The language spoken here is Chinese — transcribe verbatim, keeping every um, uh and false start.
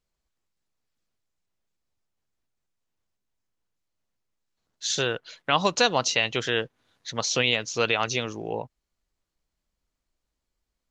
是，然后再往前就是什么孙燕姿、梁静茹。